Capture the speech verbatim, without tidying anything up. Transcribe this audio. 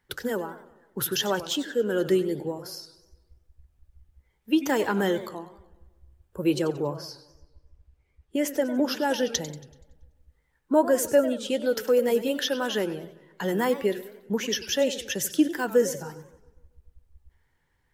Tknęła, usłyszała cichy, melodyjny głos. Witaj, Amelko, powiedział głos. Jestem muszla życzeń. Mogę spełnić jedno twoje największe marzenie, ale najpierw musisz przejść przez kilka wyzwań.